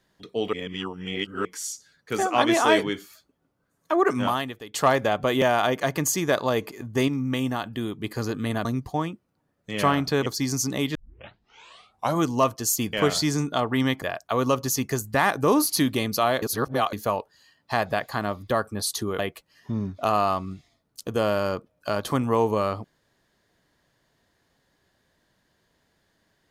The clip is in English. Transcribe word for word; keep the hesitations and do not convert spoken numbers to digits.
older remakes. Because yeah, obviously I mean, I, we've... I wouldn't yeah. mind if they tried that, but yeah, I, I can see that like they may not do it because it may not be a point yeah. trying to have seasons and ages. I would love to see yeah. push season uh, remake that. I would love to see because that those two games I felt had that kind of darkness to it, like hmm. um, the uh, Twin Rova.